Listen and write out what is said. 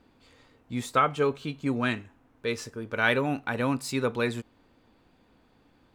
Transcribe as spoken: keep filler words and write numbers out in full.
You stop Joe Keek, you win, basically. But I don't I don't see the Blazers